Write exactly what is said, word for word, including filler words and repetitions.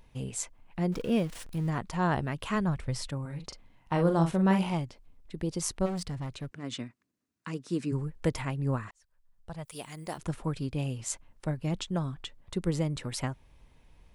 and if in that time I cannot restore it, I will offer my head to be disposed of at your pleasure. I give you the time you ask, but at the end of the forty days, forget not to present yourself.